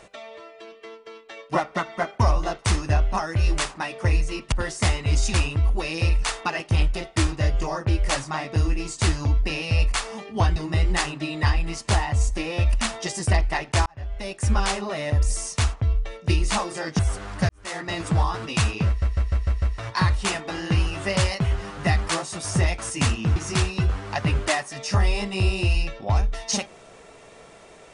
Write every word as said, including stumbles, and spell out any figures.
Rup, rup, rup, roll up to the party with my crazy percentage stink wig. But I can't get through the door because my booty's too big. One Lumen ninety-nine is plastic. Just a sec, I gotta fix my lips. These hoes are just cause their men's want me. I can't believe it. That girl's so sexy. I think that's a tranny. What? Check